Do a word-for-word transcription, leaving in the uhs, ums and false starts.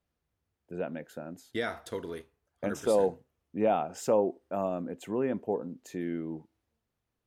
Does that make sense? Yeah, totally. one hundred percent. And so, yeah, so um, it's really important to